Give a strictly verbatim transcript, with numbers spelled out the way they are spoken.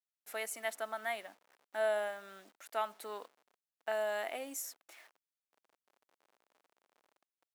foi assim desta maneira. Uh, portanto, uh, é isso.